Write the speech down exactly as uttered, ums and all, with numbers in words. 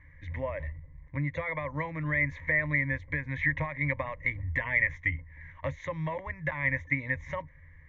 his blood. When you talk about Roman Reigns' family in this business, you're talking about a dynasty. A Samoan dynasty, and it's something